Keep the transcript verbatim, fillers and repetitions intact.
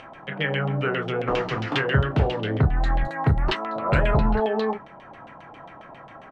And there's an open chair for me. I am no